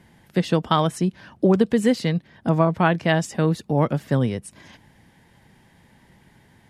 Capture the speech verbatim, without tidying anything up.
official policy or the position of our podcast host or affiliates.